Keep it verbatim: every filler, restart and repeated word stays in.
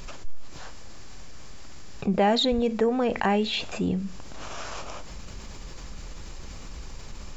даже не думай айч ди